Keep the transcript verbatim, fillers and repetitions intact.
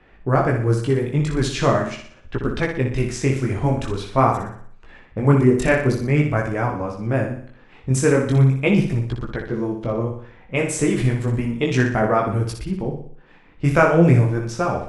Robin was given into his charge to protect and take safely home to his father, and when the attack was made by the outlaw's men, instead of doing anything to protect the little fellow and save him from being injured by Robin Hood's people, he thought only of himself.